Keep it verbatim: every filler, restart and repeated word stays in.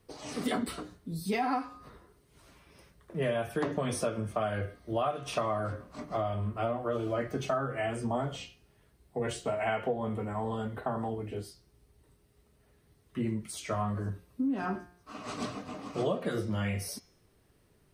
Yep. Yeah. Yeah, three point seven five. A lot of char. Um, I don't really like the char as much. I wish the apple and vanilla and caramel would just be stronger. Yeah. The look is nice.